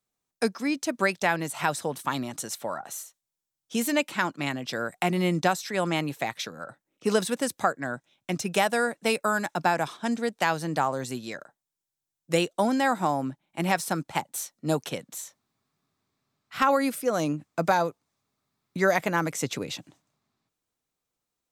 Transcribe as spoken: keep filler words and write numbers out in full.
agreed to break down his household finances for us. He's an account manager at an industrial manufacturer. He lives with his partner, and together they earn about one hundred thousand dollars a year. They own their home and have some pets, no kids. How are you feeling about your economic situation?